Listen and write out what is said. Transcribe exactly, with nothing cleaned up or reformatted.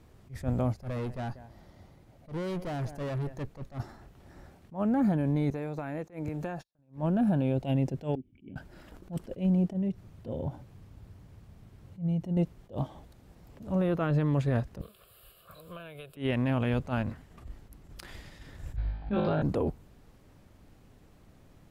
Yksi on tuosta reikää, reikäästä ja sitten tota, mä oon nähnyt niitä jotain, etenkin tässä, niin mä oon nähnyt jotain niitä toukkia, mutta ei niitä nyt oo. Ei niitä nyt oo. Oli jotain semmosia, että mä en tiedä, ne oli jotain, jotain toukkia.